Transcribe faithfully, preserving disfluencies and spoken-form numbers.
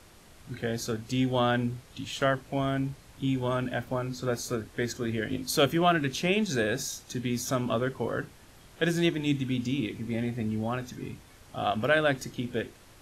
Okay, so D one, D sharp one, E one, F one, so that's basically here. So if you wanted to change this to be some other chord, it doesn't even need to be D, it could be anything you want it to be. Um, but I like to keep it